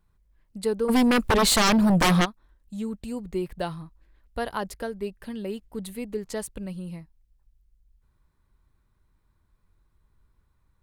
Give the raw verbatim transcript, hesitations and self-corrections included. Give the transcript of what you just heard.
ਜਦੋਂ ਵੀ ਮੈਂ ਪਰੇਸ਼ਾਨ ਹੁੰਦਾ ਹਾਂ, ਯੂਟਿਊਬ ਦੇਖਦਾ ਹਾਂ, ਪਰ ਅੱਜਕੱਲ੍ਹ ਦੇਖਣ ਲਈ ਕੁੱਝ ਵੀ ਦਿਲਚਸਪ ਨਹੀਂ ਹੈ।